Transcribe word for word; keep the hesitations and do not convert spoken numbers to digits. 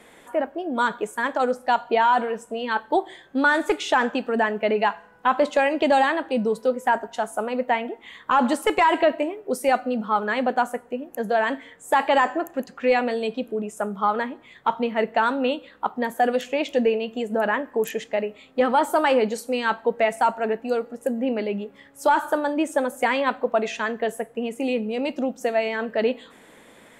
फिर अपनी माँ के साथ, और उसका प्यार और स्नेह आपको मानसिक शांति प्रदान करेगा। आप इस चरण के दौरान अपने दोस्तों के साथ अच्छा समय बिताएंगे। आप जिससे प्यार करते हैं उसे अपनी भावनाएं बता सकते हैं। इस दौरान सकारात्मक प्रतिक्रिया मिलने की पूरी संभावना है। अपने हर काम में अपना सर्वश्रेष्ठ देने की इस दौरान कोशिश करें। यह वह समय है जिसमें आपको पैसा, प्रगति और प्रसिद्धि मिलेगी। स्वास्थ्य संबंधी समस्याएं आपको परेशान कर सकती हैं, इसीलिए नियमित रूप से व्यायाम करें।